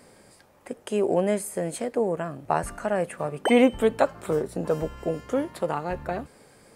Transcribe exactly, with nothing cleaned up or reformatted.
특히 오늘 쓴 섀도우랑 마스카라의 조합이 뷰리풀 딱 풀. 진짜 목공풀? 저 나갈까요?